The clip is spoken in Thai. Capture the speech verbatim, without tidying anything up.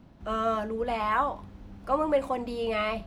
เออรู้แล้วก็มึงเป็นคนดีไง